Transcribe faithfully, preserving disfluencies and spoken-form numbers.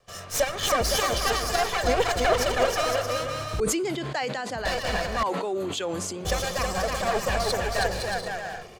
想好上上三换你换你有什么？我今天就带大家来台贸购物中心，教大家来挑一下手站。